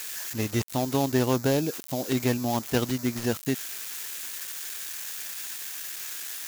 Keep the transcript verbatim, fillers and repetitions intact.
Les descendants des rebelles sont également interdits d'exercer